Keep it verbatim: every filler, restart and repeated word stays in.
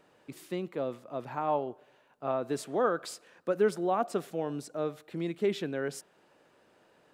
think of, of how uh, this works, but there's lots of forms of communication. There is